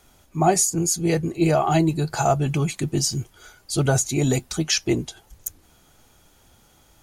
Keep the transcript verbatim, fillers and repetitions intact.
Meistens werden eher einige Kabel durchgebissen, so dass die Elektrik spinnt.